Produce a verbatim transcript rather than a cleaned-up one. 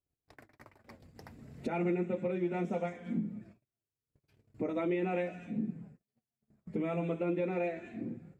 चार महिन्यानंतर परत विधानसभा आहे, परत आम्ही येणार आहे, तुम्ही मला मतदान देणार आहे.